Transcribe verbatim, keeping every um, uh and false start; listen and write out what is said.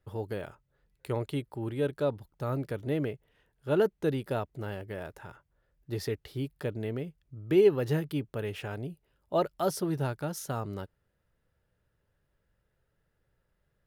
हो गया क्योंकि कूरियर का भुगतान करने में गलत तरीका अपनाया गया था, जिसे ठीक करने में बेवजह की परेशानी और असुविधा का सामना